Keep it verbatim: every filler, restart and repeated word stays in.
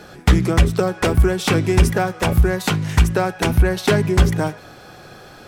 We can start afresh again, start afresh, start afresh again, start.